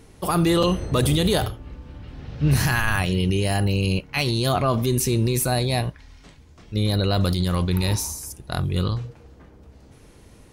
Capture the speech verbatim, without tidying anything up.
untuk ambil bajunya dia. Nah, ini dia nih. Ayo Robin sini sayang. Ini adalah bajunya Robin guys. Kita ambil.